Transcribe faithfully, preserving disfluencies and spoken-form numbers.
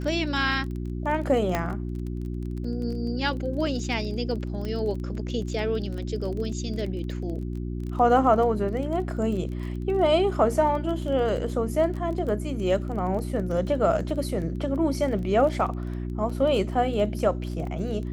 可以吗？当然可以啊。嗯，要不问一下你那个朋友，我可不可以加入你们这个温馨的旅途？好的好的，我觉得应该可以，因为好像就是首先它这个季节可能选择这个这个选这个路线的比较少，然后所以它也比较便宜，